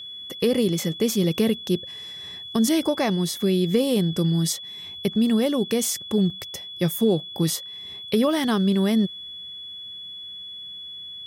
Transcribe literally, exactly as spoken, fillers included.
eriliselt esile kerkib, on see kogemus või veendumus, et minu elu keskpunkt ja fookus ei ole enam minu enda